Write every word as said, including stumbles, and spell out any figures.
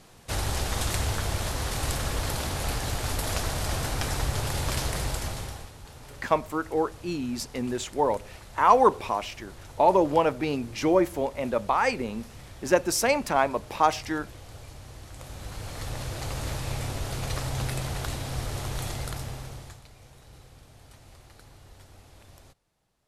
Comfort or ease in this world. Our posture, although one of being joyful and abiding, is at the same time a posture